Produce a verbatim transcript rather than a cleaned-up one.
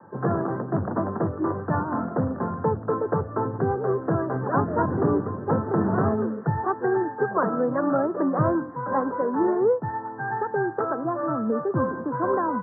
Chúc mọi người năm mới bình an, vạn sự như ý. Shopee có phần giao hàng miễn phí vận chuyển từ không đồng.